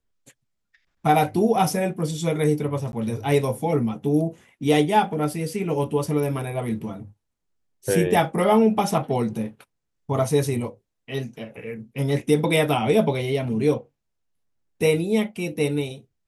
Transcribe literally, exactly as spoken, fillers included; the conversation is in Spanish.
Para tú hacer el proceso de registro de pasaportes, hay dos formas, tú y allá, por así decirlo, o tú hacerlo de manera virtual. Si te Sí. aprueban un pasaporte, por así decirlo, el- eh, en el tiempo que ella estaba viva, porque ella ya murió, tenía que tener